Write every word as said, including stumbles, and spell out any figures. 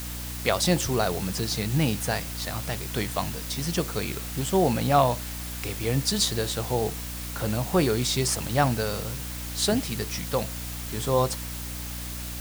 表现出来我们这些内在想要带给对方的，其实就可以了。比如说我们要给别人支持的时候，可能会有一些什么样的身体的举动，比如说